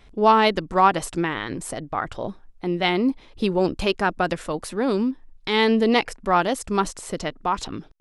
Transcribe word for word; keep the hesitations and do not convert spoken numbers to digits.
"Why, the broadest man," said Bartle, "and then he won't take up other folks' room, and the next broadest must sit at bottom."